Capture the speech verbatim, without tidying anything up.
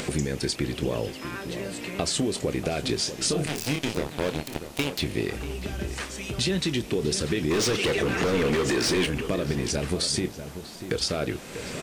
movimento espiritual. As suas qualidades são visíveis ao olho quem te vê. Diante de toda essa beleza que acompanha o meu desejo de parabenizar você, aniversário,